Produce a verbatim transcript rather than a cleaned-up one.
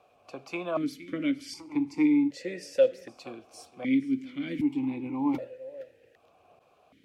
Totino's products contain cheese substitutes made with hydrogenated oil.